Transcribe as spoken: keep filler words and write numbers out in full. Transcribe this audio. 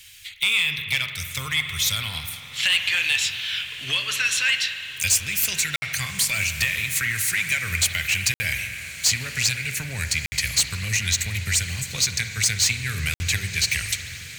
And get up to thirty percent off. Thank goodness. What was that site? That's leaffilter.com slash day for your free gutter inspection today. See representative for warranty details. Promotion is twenty percent off plus a ten percent senior or military discount.